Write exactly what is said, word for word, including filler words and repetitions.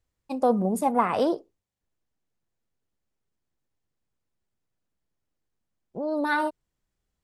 Nên tôi muốn xem lại ý. Ừ, mai